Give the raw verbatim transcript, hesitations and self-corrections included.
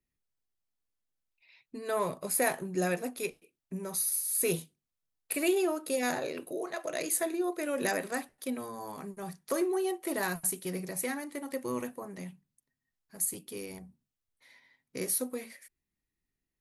No, o sea, la verdad que no sé. Creo que alguna por ahí salió, pero la verdad es que no, no estoy muy enterada, así que desgraciadamente no te puedo responder. Así que eso pues,